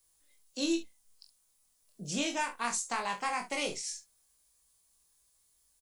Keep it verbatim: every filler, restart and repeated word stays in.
y llega hasta la cara tres.